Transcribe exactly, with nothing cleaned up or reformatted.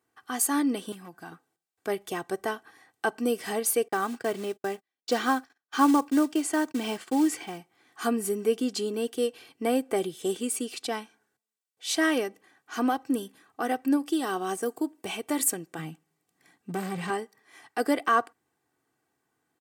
आसान नहीं होगा, पर क्या पता अपने घर से काम करने पर, जहाँ हम अपनों के साथ महफूज हैं, हम जिंदगी जीने के नए तरीके ही सीख जाएं। शायद हम अपनी और अपनों की आवाज़ों को बेहतर सुन पाएं। बहरहाल, अगर आप